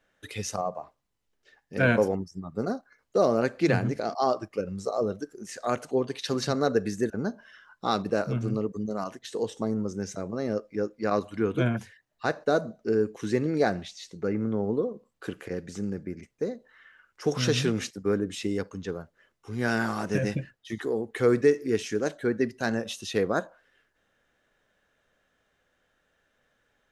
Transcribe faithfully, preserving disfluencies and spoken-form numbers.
hesaba e, Evet. babamızın adına. Doğal olarak Hı hı. girerdik. a- Aldıklarımızı alırdık. İşte artık oradaki çalışanlar da bizlerine ha bir Hı de hı. bunları bunları aldık. İşte Osman Yılmaz'ın hesabına ya- ya- yazdırıyorduk. Evet. Hatta e, kuzenim gelmişti işte dayımın oğlu Kırkaya bizimle birlikte. Çok Hı hı. şaşırmıştı böyle bir şey yapınca ben. Bu ya dedi. Çünkü o köyde yaşıyorlar. Köyde bir tane işte şey var.